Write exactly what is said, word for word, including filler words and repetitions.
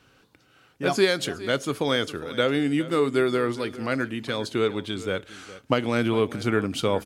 That's yep. the answer. That's, That's the full answer. The full answer. I mean, you go there. There's like minor details to it, which is that Michelangelo considered himself